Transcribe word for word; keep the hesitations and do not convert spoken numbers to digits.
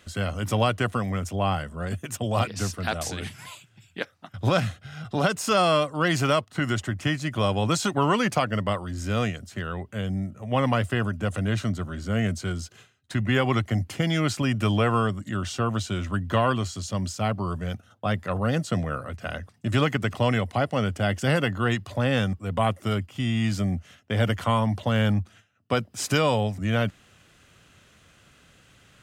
Yeah, it's a lot different when it's live, right? It's a lot yes, different absolutely. that way. Yeah. Let, let's uh, raise it up to the strategic level. This is we're really talking about resilience here, and one of my favorite definitions of resilience is to be able to continuously deliver your services regardless of some cyber event like a ransomware attack. If you look at the Colonial Pipeline attacks, they had a great plan. They bought the keys and they had a calm plan, but still, the United